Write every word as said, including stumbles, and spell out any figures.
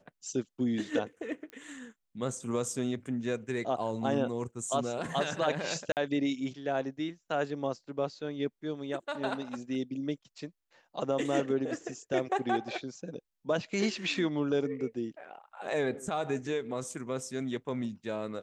Sırf bu yüzden. Mastürbasyon yapınca direkt A- alnının aynen. ortasına. As- asla kişisel veri ihlali değil. Sadece mastürbasyon yapıyor mu yapmıyor mu izleyebilmek için adamlar böyle bir sistem kuruyor, düşünsene. Başka hiçbir şey umurlarında değil. Evet, sadece mastürbasyon yapamayacağını